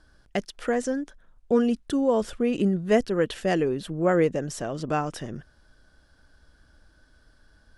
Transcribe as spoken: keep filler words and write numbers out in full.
At present, only two or three inveterate fellows worry themselves about him.